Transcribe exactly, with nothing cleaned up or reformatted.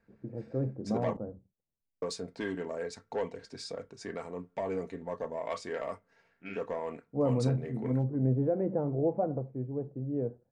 Se vaan sen tyylilajinsa kontekstissa, että siinähän on paljonkin vakavaa asiaa, mm. joka on, ouais, on sen niin kuin... Moi non plus, mais j'ai jamais été un gros fan parce que ouais, je t'ai dit,